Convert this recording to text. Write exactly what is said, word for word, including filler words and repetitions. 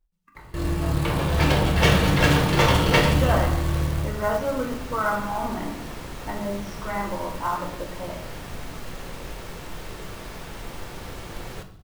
Good. Irresolute for a moment, and then scramble out of the pit.